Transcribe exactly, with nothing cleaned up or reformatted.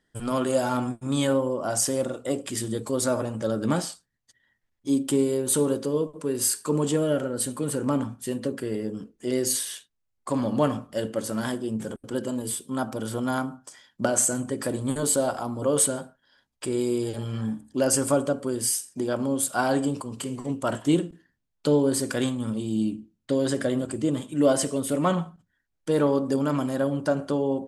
no le da miedo hacer X o Y cosa frente a las demás y que sobre todo, pues, cómo lleva la relación con su hermano. Siento que es como, bueno, el personaje que interpretan es una persona bastante cariñosa, amorosa, que mm, le hace falta, pues, digamos, a alguien con quien compartir todo ese cariño y todo ese cariño que tiene, y lo hace con su hermano, pero de una manera un tanto